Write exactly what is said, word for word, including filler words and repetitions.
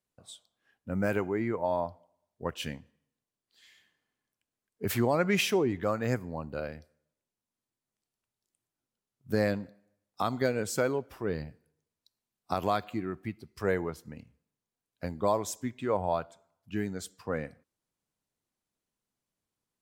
no matter where you are watching. If you want to be sure you're going to heaven one day, then I'm going to say a little prayer. I'd like you to repeat the prayer with me, and God will speak to your heart during this prayer.